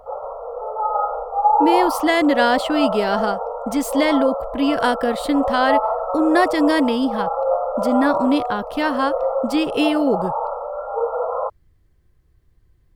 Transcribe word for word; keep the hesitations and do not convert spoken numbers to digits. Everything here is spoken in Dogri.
में उसलै निराश होई गेआ हा जिसलै लोकप्रिय आकर्शन थाह्‌र उन्ना चंगा नेईं हा जिन्ना उ'नें आखेआ हा जे एह् होग।